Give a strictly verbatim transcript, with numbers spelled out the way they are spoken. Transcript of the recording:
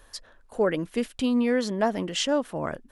Courting fifteen years and nothing to show for it.